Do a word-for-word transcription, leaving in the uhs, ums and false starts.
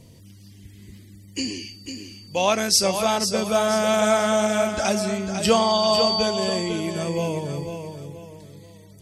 بار سفر ببند از اینجا به نینوا،